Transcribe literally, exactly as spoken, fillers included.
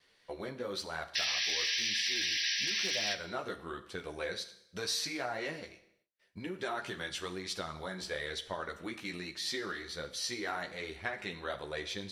a Windows laptop or P C, you could add another group to the list, the C I A. New documents released on Wednesday as part of WikiLeaks' series of C I A hacking revelations